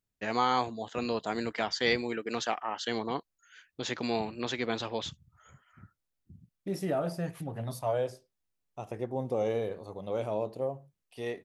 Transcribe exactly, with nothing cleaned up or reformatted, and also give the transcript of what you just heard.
y además mostrando también lo que hacemos y lo que no sa- hacemos, ¿no? No sé cómo, no sé qué pensás vos. Sí, sí, a veces es como que no sabes hasta qué punto es, o sea, cuando ves a otro, qué,